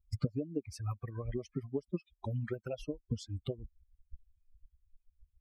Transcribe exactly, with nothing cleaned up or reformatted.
situación de que se va a prorrogar los presupuestos con un retraso pues en todo.